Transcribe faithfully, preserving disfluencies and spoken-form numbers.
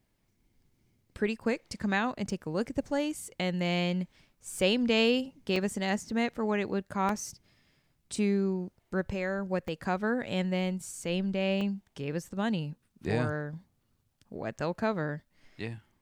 pretty quick to come out and take a look at the place. And then same day gave us an estimate for what it would cost to repair what they cover. And then same day gave us the money for yeah. what they'll cover. Yeah.